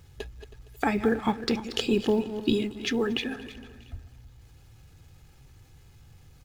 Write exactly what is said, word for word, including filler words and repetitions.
Fiber optic cable via Georgia.